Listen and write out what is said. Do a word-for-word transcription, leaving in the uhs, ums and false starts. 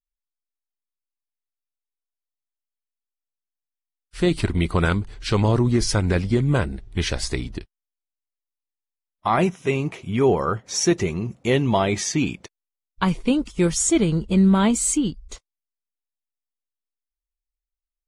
فکر می کنم شما روی صندلی من نشسته اید. I think you're sitting in my seat. I think you're sitting in my seat.